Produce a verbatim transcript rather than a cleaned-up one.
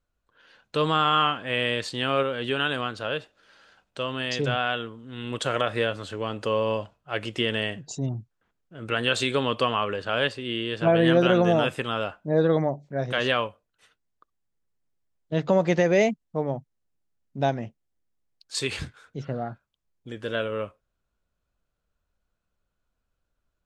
Toma, eh, señor John Alemán, ¿sabes? Tome Sí, tal, muchas gracias, no sé cuánto, aquí tiene. sí. En plan, yo así como tú amable, ¿sabes? Y esa Claro, y peña el en otro plan de no como, decir nada. y el otro como, gracias. Callao. Es como que te ve, como, dame, Sí, y se va. literal, bro.